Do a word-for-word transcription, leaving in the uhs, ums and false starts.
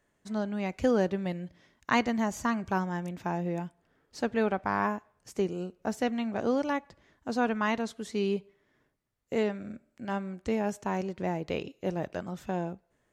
sådan noget, nu er jeg ked af det, men ej, den her sang plejede mig af min far at høre. Så blev der bare stille, og stemningen var ødelagt, og så var det mig, der skulle sige, øhm, nå, det er også dejligt vejr i dag, eller et eller andet, for